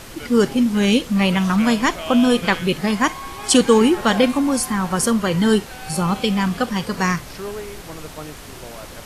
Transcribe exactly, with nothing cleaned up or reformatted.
Thừa Thiên Huế, ngày nắng nóng gay gắt, có nơi đặc biệt gay gắt. Chiều tối và đêm có mưa rào và dông vài nơi, gió Tây Nam cấp hai, cấp ba.